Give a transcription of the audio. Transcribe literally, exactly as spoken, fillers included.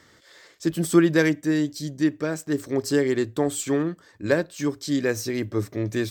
C'est une solidarité qui dépasse les frontières et les tensions. La Turquie et la Syrie peuvent compter